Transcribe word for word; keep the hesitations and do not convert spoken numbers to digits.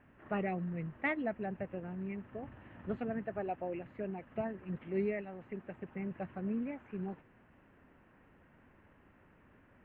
para aumentar la planta de tratamiento, no solamente para la población actual, incluida las doscientas setenta familias, sino